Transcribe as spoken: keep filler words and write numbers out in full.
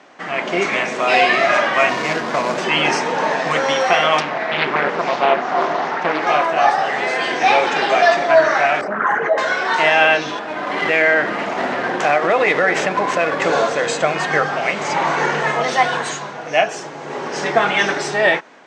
uh, cavemen by, uh, by Neanderthals. These would be found anywhere from about thirty-five thousand years ago to about two hundred thousand. And they're uh, really a very simple set of tools. They're stone spear points. What is that used for? That's stick on the end of a stick.